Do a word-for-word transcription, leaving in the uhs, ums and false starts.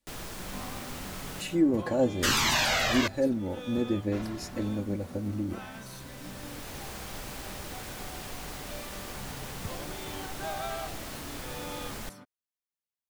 Ĉiuokaze Vilhelmo ne devenis el nobela familio.